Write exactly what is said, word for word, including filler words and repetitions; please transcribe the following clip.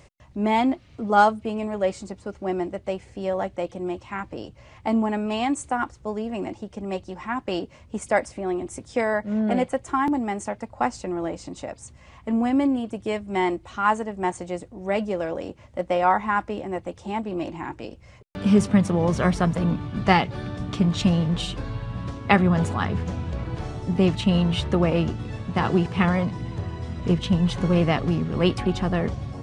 Men love being in relationships with women that they feel like they can make happy. And when a man stops believing that he can make you happy, he starts feeling insecure. Mm. And it's a time when men start to question relationships. And women need to give men positive messages regularly that they are happy and that they can be made happy. His principles are something that can change everyone's life. They've changed the way that we parent. They've changed the way that we relate to each other.